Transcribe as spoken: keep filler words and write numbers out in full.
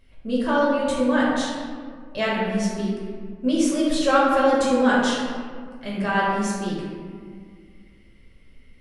Me calling you too much. Adam, he speak. Me sleep strong fella too much. And God, he speak.